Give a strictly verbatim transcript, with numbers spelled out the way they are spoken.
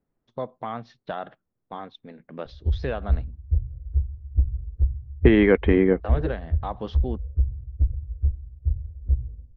उसको आप पाँच से चार, पाँच मिनट, बस उससे ज्यादा नहीं। ठीक है ठीक है। समझ रहे हैं आप उसको?